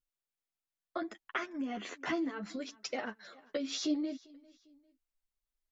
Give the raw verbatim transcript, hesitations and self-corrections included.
Ond angerdd pennaf Lydia oedd llenyddiaeth.